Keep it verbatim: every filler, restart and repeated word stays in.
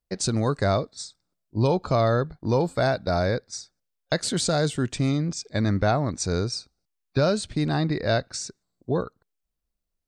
diets and workouts, low carb, low fat diets, exercise routines and imbalances. Does P ninety X work?